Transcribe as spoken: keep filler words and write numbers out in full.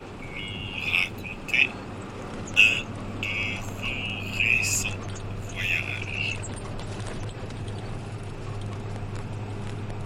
Raconter un de vos récents voyages.